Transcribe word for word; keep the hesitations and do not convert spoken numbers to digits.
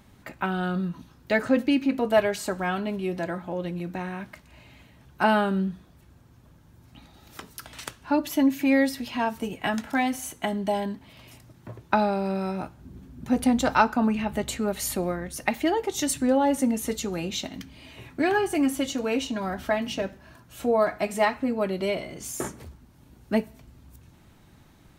Um, there could be people that are surrounding you that are holding you back. Um, hopes and fears, we have the Empress, and then uh, potential outcome, we have the Two of Swords. I feel like it's just realizing a situation. Realizing a situation or a friendship for exactly what it is. Like,